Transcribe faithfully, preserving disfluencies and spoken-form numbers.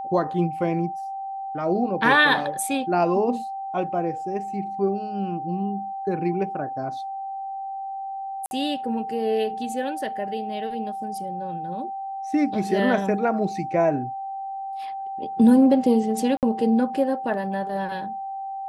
Joaquín Phoenix, la uno, porque Ah, la, sí. la dos al parecer sí fue un, un terrible fracaso. Sí, como que quisieron sacar dinero y no funcionó, ¿no? Sí, O quisieron sea, hacerla musical. no inventes, en serio, como que no queda para nada.